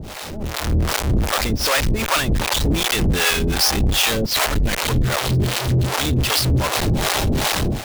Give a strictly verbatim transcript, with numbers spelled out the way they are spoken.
Okay, so I think when I completed those, it just, where did my quick travel? It just worked.